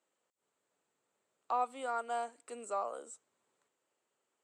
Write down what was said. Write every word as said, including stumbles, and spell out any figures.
Aviana Gonzalez.